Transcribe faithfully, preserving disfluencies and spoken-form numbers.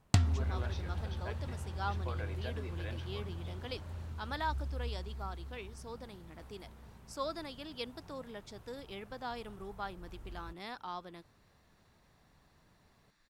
அவரது மகன் கௌதம சிகாமணியின் வீடு உள்ளிட்ட ஏழு இடங்களில் அமலாக்கத்துறை அதிகாரிகள் சோதனை நடத்தினர். சோதனையில் எண்பத்தோரு லட்சத்து எழுபதாயிரம் ரூபாய் மதிப்பிலான ஆவண